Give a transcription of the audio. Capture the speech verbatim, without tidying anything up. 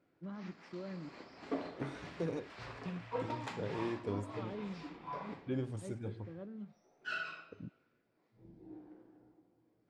لعبة ثواني. انت ايه؟ طب اه استنى، عايز اديني عايز فرصتي افكر. تشتغلني.